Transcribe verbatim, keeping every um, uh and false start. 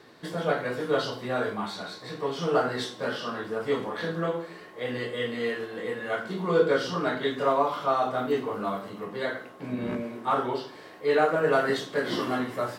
Esta es la creación de la sociedad de masas, es el proceso de la despersonalización. Por ejemplo, en el, en el, en el artículo de persona que él trabaja también con la enciclopedia mmm, Argos, él habla de la despersonalización